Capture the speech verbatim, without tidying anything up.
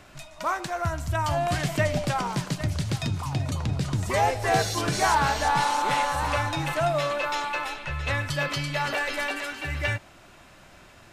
Bangaran Sound presenta siete pulgadas, es la emisora en Sevilla.